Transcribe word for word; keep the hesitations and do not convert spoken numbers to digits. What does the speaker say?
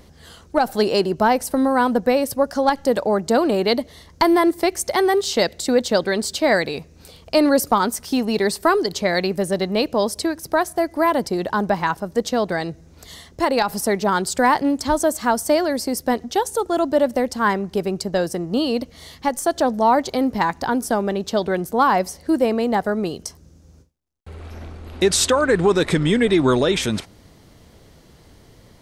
Roughly eighty bikes from around the base were collected or donated and then fixed and then shipped to a children's charity. In response, key leaders from the charity visited Naples to express their gratitude on behalf of the children. Petty Officer John Stratton tells us how sailors who spent just a little bit of their time giving to those in need had such a large impact on so many children's lives who they may never meet. It started with a community relations